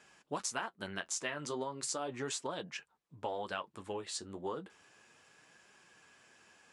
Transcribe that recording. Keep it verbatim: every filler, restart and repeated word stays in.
"What's that, then, that stands alongside your sledge?" bawled out the voice in the wood.